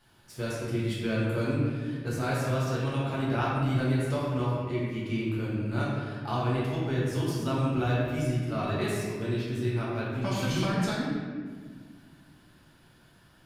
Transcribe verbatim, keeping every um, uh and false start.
zuerst getätigt werden können. Das heißt, du hast ja immer noch Kandidaten, die dann jetzt doch noch irgendwie gehen könnten, ne? Aber wenn die Truppe jetzt so zusammenbleibt, wie sie gerade ist, und wenn ich gesehen habe, halt wie Hast du die Fragezeichen?